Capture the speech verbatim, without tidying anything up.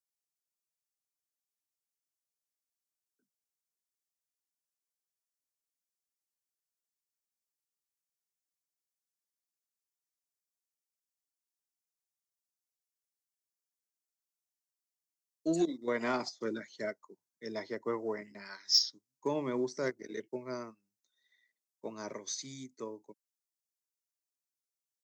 Uy, buenazo el ajiaco. El ajiaco es buenazo. Cómo me gusta que le pongan con arrocito, con